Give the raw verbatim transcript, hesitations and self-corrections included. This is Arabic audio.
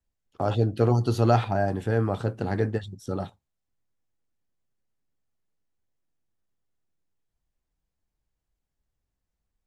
عشان تروح تصلحها يعني، فاهم؟ اخدت الحاجات دي عشان تصلحها.